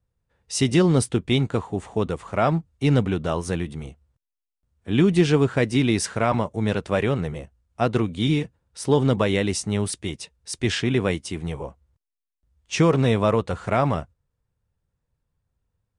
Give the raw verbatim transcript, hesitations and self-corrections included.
Сидел на ступеньках у входа в храм и наблюдал за людьми. Люди же выходили из храма умиротворенными, а другие, словно боялись не успеть, спешили войти в него. Черные ворота храма